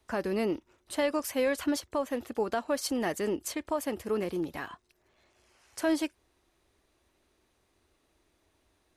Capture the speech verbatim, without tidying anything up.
가도는 최국 세율 삼십 퍼센트보다 훨씬 낮은 칠 퍼센트로 내립니다. 천식